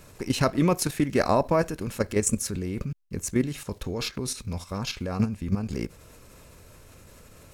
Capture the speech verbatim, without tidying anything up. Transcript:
Ich habe immer zu viel gearbeitet und vergessen zu leben. Jetzt will ich vor Torschluss noch rasch lernen, wie man lebt.